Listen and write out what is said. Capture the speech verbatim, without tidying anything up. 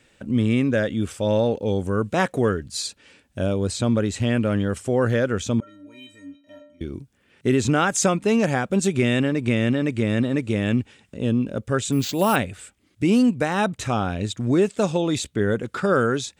mean that you fall over backwards uh, with somebody's hand on your forehead or somebody waving at you. It is not something that happens again and again and again and again in a person's life. Being baptized with the Holy Spirit occurs